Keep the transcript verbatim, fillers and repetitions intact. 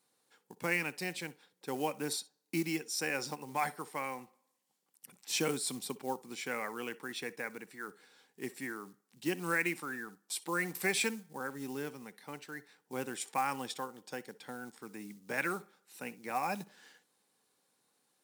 We're paying attention to what this idiot says on the microphone. It shows some support for the show. I really appreciate that. But if you're if you're getting ready for your spring fishing, wherever you live in the country, weather's finally starting to take a turn for the better, thank God.